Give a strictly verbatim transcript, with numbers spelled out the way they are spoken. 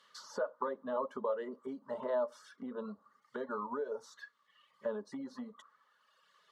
set right now to about eight, eight and a half, even bigger wrist, and it's easy